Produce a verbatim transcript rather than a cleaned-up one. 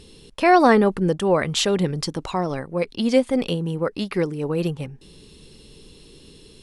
Caroline opened the door and showed him into the parlor, where Edith and Amy were eagerly awaiting him.